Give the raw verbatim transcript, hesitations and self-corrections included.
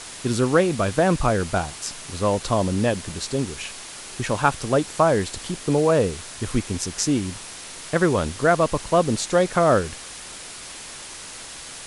It is a raid by vampire bats, was all Tom and Ned could distinguish. We shall have to light fires to keep them away, if we can succeed. Everyone, grab up a club and strike hard!